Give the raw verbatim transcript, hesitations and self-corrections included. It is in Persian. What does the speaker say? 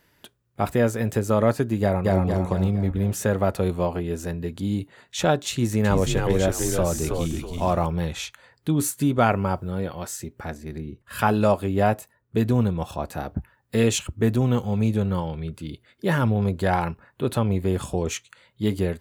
وقتی از انتظارات دیگران عبور کنیم می‌بینیم ثروت‌های واقعی زندگی شاید چیزی نباشه غیر از سادگی، آرامش، دوستی بر مبنای آسیب پذیری، خلاقیت بدون مخاطب، عشق بدون امید و ناامیدی، یه حموم گرم، دوتا میوه خشک، یه گرد